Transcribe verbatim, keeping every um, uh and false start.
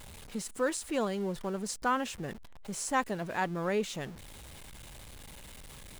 His first feeling was one of astonishment, his second of admiration.